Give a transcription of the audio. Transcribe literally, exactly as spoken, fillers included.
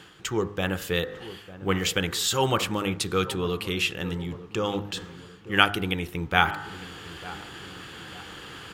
tour benefit when you're spending so much money to go to a location and then you don't, you're not getting anything back?